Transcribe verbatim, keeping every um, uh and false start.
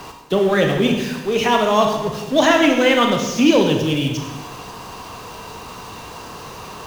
Don't worry about it. We, we have it all. We'll have you land on the field if we need you.